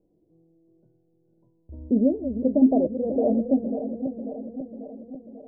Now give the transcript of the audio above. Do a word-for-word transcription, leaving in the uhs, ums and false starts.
¿Y qué te han parecido todas estas cosas?